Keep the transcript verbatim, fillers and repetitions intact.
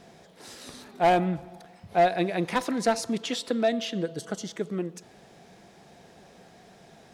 Um, uh, and, and Catherine's asked me just to mention that the Scottish Government